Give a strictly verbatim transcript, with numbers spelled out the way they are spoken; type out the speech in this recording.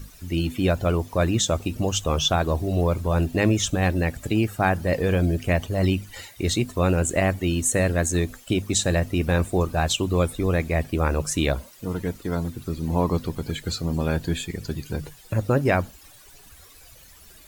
díjfiatalokkal is, akik mostanság a humorban nem ismernek tréfát, de örömüket lelik, és itt van az erdélyi szervezők képviseletében Forgács Rudolf. Jó reggelt kívánok, szia! Jó reggelt kívánok, üdvözlöm a hallgatókat, és köszönöm a lehetőséget, hogy itt lett. Hát nagyjából